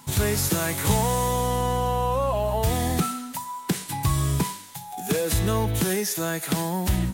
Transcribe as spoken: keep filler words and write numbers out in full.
Place like home. There's no place like home.